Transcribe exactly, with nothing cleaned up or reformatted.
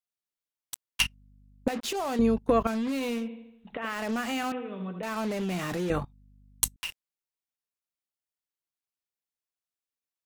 Laco-ni okoko angec i kare ma en onyumo dakone me aryo.